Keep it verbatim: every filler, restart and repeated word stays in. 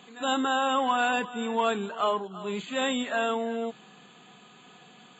السماوات والأرض شيئا